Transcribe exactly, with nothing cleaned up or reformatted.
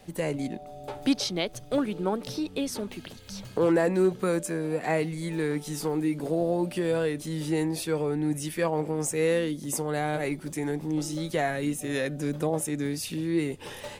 à Lille. Beachnet, on lui demande qui est son public. On a nos potes à Lille qui sont des gros rockers et qui viennent sur nos différents concerts et qui sont là à écouter notre musique, à essayer de danser dessus. Et,